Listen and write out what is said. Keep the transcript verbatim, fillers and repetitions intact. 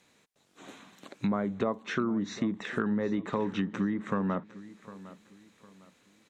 My doctor received her medical degree from a